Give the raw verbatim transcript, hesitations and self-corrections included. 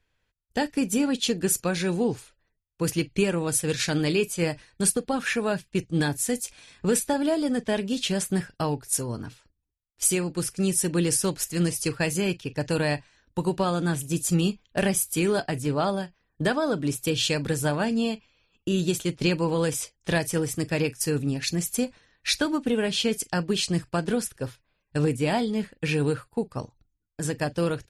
Так и девочек госпожи Вулф после первого совершеннолетия, наступавшего в пятнадцать, выставляли на торги частных аукционов. Все выпускницы были собственностью хозяйки, которая покупала нас с детьми, растила, одевала, давала блестящее образование и, если требовалось, тратилась на коррекцию внешности, чтобы превращать обычных подростков в идеальных живых кукол, за которых